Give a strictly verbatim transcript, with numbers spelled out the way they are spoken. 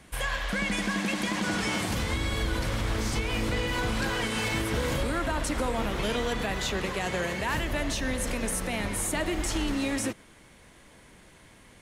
We're about to go on a little adventure together, and that adventure is going to span seventeen years of